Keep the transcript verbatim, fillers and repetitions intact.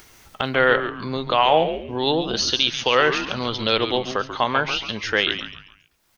Under Mughal rule, the city flourished and was notable for commerce and trade.